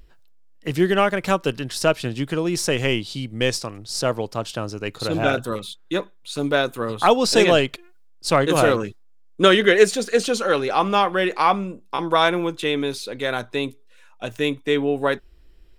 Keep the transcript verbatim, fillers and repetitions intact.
if you're not going to count the interceptions, you could at least say, hey, he missed on several touchdowns that they could have had. Some bad throws. Yep, some bad throws. I will say, again, like, sorry, go it's ahead. Early. No, you're good. It's just it's just early. I'm not ready. I'm I'm riding with Jameis again. I think I think they will write